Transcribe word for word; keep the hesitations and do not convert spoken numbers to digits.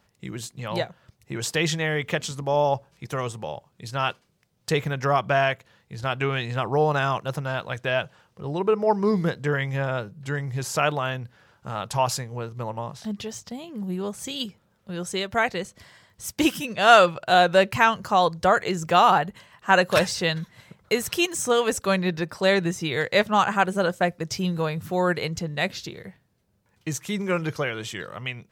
He was, you know, yeah. he was stationary, catches the ball, he throws the ball. He's not taking a drop back. He's not doing, he's not rolling out, nothing that like that. But a little bit more movement during uh, during his sideline uh, tossing with Miller Moss. Interesting. We will see. We will see at practice. Speaking of, uh, the account called Dart is God had a question. Is Kedon Slovis going to declare this year? If not, how does that affect the team going forward into next year? Is Kedon going to declare this year? I mean,